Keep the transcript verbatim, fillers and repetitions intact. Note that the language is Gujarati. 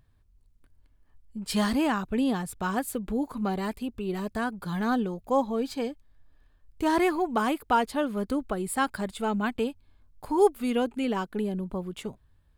જ્યારે આપણી આસપાસ ભૂખમરાથી પીડાતા ઘણા લોકો હોય છે, ત્યારે હું બાઇક પાછળ વધુ પૈસા ખર્ચવા માટે ખૂબ વિરોધની લાગણી અનુભવું છું.